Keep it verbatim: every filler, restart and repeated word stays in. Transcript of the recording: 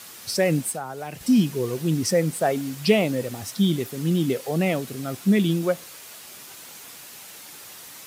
senza l'articolo, quindi senza il genere maschile, femminile o neutro in alcune lingue,